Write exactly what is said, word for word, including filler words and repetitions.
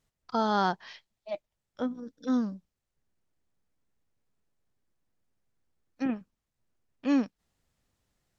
か、え、うん、うん、うん、うん。